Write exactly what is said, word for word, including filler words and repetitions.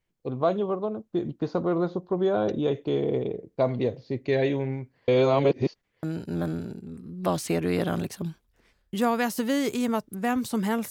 el baño, perdón, empie- empieza a perder sus propiedades y hay que cambiar. Si es que hay un... Men vad ser du i den liksom? Ja, alltså vi, i och med att vem som helst